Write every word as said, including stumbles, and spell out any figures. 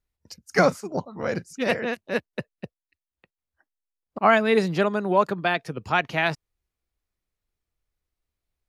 Just goes a long way to scared. All right, ladies and gentlemen, welcome back to the podcast.